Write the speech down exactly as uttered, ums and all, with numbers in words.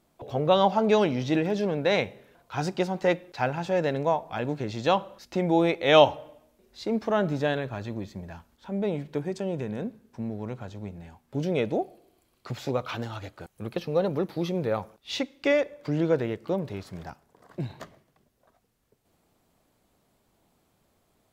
건강한 환경을 유지를 해주는데 가습기 선택 잘 하셔야 되는 거 알고 계시죠? 스팀보이 에어 심플한 디자인을 가지고 있습니다. 삼백육십 도 회전이 되는 분무구를 가지고 있네요. 도중에도 급수가 가능하게끔 이렇게 중간에 물 부으시면 돼요. 쉽게 분리가 되게끔 되어 있습니다.